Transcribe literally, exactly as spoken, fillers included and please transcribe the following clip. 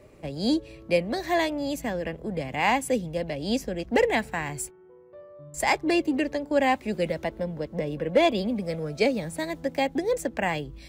bayi dan menghalangi saluran udara sehingga bayi sulit bernafas. Saat bayi tidur tengkurap juga dapat membuat bayi berbaring dengan wajah yang sangat dekat dengan spray.